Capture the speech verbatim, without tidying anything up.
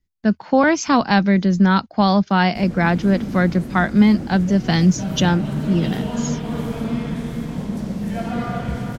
The course, however, does not qualify a graduate for Department of Defense jump units.